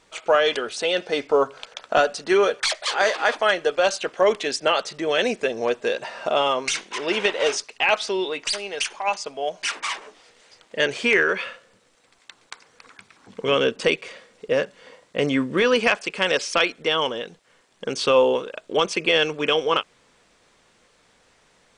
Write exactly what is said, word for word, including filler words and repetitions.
Scotch-Brite or sandpaper uh, to do it, I, I find the best approach is not to do anything with it. Um, leave it as absolutely clean as possible. And here, we're going to take it, and you really have to kind of sight down it. And so, once again, we don't want to